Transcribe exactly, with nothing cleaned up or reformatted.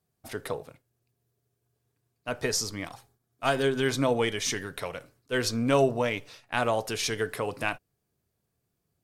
after COVID. That pisses me off. I, there, there's no way to sugarcoat it. There's no way at all to sugarcoat that.